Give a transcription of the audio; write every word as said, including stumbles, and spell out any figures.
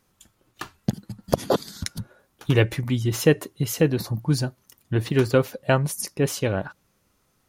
Il a publié sept essais de son cousin, le philosophe Ernst Cassirer.